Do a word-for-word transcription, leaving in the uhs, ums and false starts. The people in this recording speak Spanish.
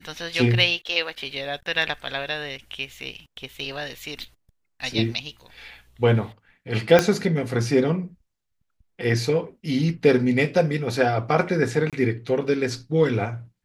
Entonces yo Sí, creí que bachillerato era la palabra de que se, que se iba a decir allá en sí. México. Bueno, el caso es que me ofrecieron eso y terminé también, o sea, aparte de ser el director de la escuela,